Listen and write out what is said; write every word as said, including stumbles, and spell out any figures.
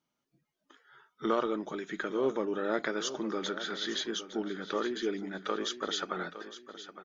L'òrgan qualificador valorarà cadascun dels exercicis obligatoris i eliminatoris per separat.